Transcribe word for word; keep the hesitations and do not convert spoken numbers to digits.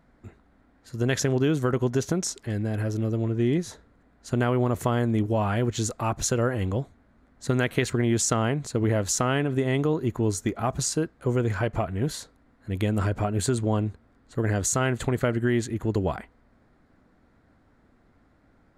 So the next thing we'll do is vertical distance, and that has another one of these. So now we want to find the y, which is opposite our angle. So in that case, we're going to use sine. So we have sine of the angle equals the opposite over the hypotenuse. And again, the hypotenuse is one. So we're going to have sine of twenty-five degrees equal to y.